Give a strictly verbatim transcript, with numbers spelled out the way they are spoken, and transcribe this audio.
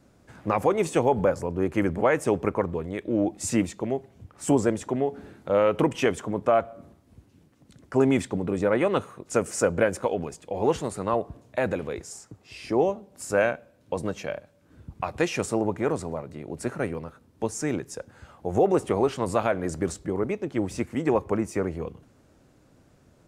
На фоні всього безладу, який відбувається у прикордонні, у Сівському, Суземському, Трубчевському та Климівському, друзі, районах, це все Брянська область, оголошено сигнал Едельвейс. Що це означає? А те, що силовики Росгвардії у цих районах посиляться. В області оголошено загальний збір співробітників у всіх відділах поліції регіону.